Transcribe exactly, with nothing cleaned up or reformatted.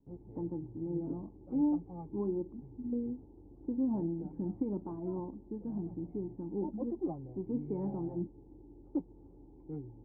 等等之类的咯。因为我也不是就是很纯粹的bio，就是很纯粹的生物，就是只是写那种人。对。